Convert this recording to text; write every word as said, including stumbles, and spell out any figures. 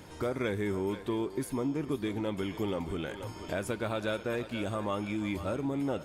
कर रहे हो तो इस मंदिर को देखना बिल्कुल न भूलें। ऐसा कहा जाता है कि यहाँ मांगी हुई हर मन्नत